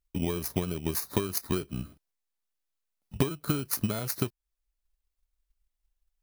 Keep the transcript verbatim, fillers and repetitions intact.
was when it was first written. Burt Kurt's masterful